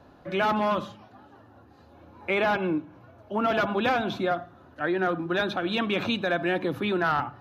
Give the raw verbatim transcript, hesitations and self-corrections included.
reclamos eran, uno, la ambulancia. Había una ambulancia bien viejita, la primera vez que fui, una